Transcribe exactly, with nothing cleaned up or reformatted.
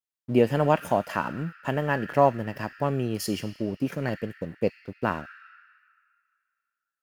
เดี๋ยวธนวัฒน์ขอถามพนักงานอีกรอบหนึ่งนะครับว่ามีสีชมพูที่ข้างในเป็นขนเป็ดหรือเปล่า